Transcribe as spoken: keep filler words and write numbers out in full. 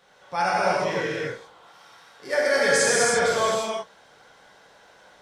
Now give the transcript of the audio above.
para aplaudir. E agradecer a pessoa